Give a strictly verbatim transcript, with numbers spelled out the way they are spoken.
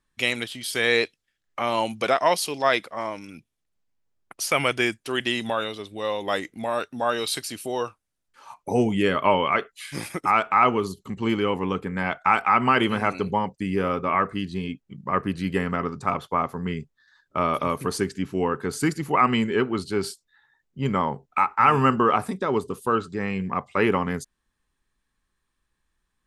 game that you said. Um, but I also like um some of the three D Marios as well, like Mar Mario sixty-four. Oh yeah. Oh, I, I, I was completely overlooking that. I, I might even have mm-hmm. to bump the uh, the R P G R P G game out of the top spot for me, uh, uh for sixty-four, because sixty-four. I mean, it was just, you know, I, I remember. I think that was the first game I played on N